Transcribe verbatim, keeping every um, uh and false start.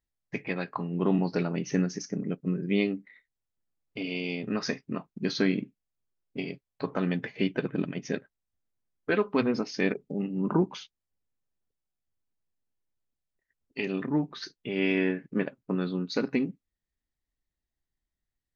te queda con grumos de la maicena si es que no le pones bien. Eh, no sé, no, yo soy eh, totalmente hater de la maicena. Pero puedes hacer un rux. El rux, eh, mira, pones un sartén,